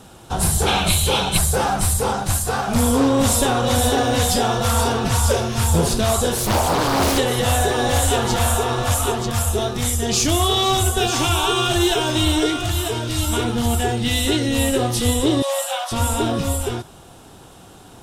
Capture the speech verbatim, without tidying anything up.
موسر جلال افتاده فنده عجب دادینشون به هر یعنی مردونگی رو تو